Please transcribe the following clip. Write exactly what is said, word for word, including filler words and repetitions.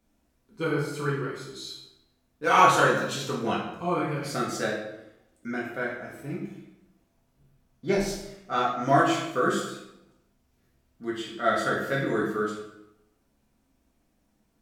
The three races. Oh, sorry, that's just the one. Oh, okay. Sunset. Matter of fact, I think. Yes, uh, March first, which, uh, sorry, February first.